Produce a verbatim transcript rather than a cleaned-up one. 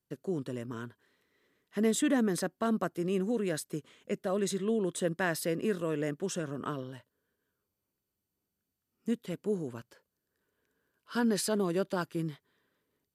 kuuntelemaan. Hänen sydämensä pampatti niin hurjasti, että olisi luullut sen päässeen irroilleen puseron alle. Nyt he puhuvat. Hanne sanoo jotakin,